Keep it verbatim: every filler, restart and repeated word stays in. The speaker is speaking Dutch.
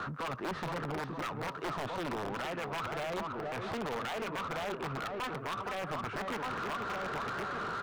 kan het eerste zeggen bijvoorbeeld, nou, wat is een single rider wachtrij? Een single rider wachtrij is een aparte wachtrij van bezoekers